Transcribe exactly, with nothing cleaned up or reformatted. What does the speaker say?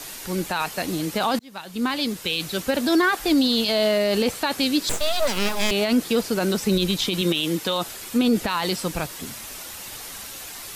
puntata. Niente, oggi va di male in peggio, perdonatemi, eh, l'estate è vicina e anch'io sto dando segni di cedimento mentale soprattutto.